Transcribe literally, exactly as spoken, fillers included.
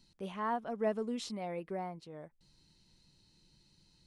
They have a revolutionary grandeur.